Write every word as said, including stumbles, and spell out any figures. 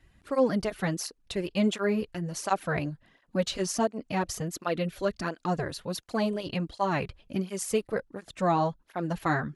cruel indifference to the injury and the suffering which his sudden absence might inflict on others was plainly implied in his secret withdrawal from the farm.